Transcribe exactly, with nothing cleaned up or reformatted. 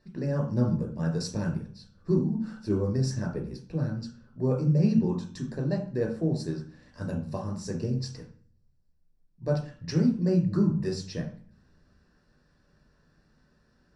greatly outnumbered by the Spaniards, who, through a mishap in his plans, were enabled to collect their forces and advance against him. But Drake made good this check.